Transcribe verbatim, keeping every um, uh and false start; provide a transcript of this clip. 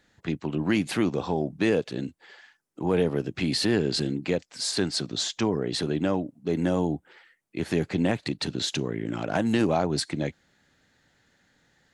people to read through the whole bit and whatever the piece is and get the sense of the story, so they know they know if they're connected to the story or not. I knew I was connected